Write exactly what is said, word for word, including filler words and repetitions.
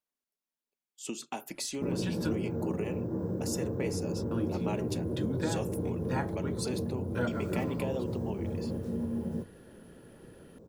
Sus aficiones incluyen correr, hacer pesas, la marcha, softball, baloncesto y mecánica de automóviles.